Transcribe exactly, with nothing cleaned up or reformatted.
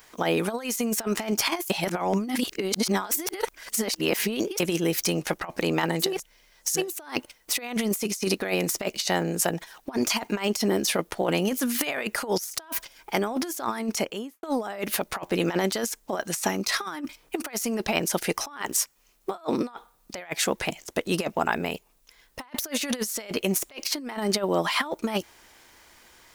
like releasing some fantastic heavy lifting for property managers. Seems like three hundred sixty degree inspections and one-tap maintenance reporting. It's very cool stuff and all designed to ease the load for property managers while at the same time impressing the pants off your clients. Well, not their actual pants, but you get what I mean. Perhaps I should have said inspection manager will help make